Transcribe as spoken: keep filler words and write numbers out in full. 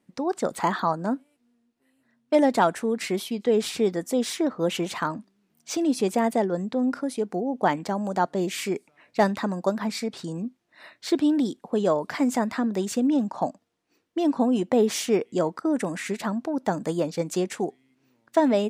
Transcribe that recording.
多久才好呢？为了找出持续对视的最适合时长，心理学家在伦敦科学博物馆招募到被试，让他们观看视频。视频里会有看向他们的一些面孔，面孔与被试有各种时长不等的眼神接触，范围